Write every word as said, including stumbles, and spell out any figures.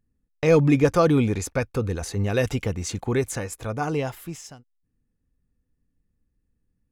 È obbligatorio il rispetto della segnaletica di sicurezza stradale affissa